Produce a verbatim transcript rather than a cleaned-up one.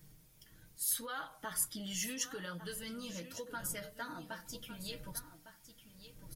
soit parce qu'ils jugent que leur devenir est trop incertain, en particulier pour